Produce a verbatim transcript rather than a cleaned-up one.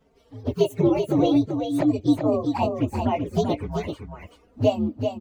If this could take away some of the people and provide a bigger work, then then